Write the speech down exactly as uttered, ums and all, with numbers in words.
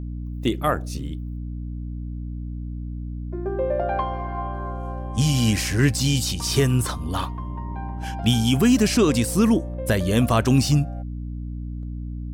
第二集。一时激起千层浪，李威的设计思路在研发中心